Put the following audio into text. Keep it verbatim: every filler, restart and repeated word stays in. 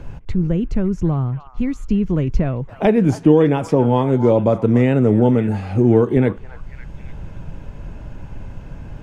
To Lehto's Law. Here's Steve Lehto. I did the story not so long ago about the man and the woman who were in a